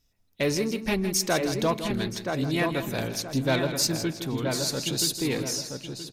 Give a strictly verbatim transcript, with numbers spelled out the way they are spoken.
As independent studies document, linear methods developed simple tools such as spears.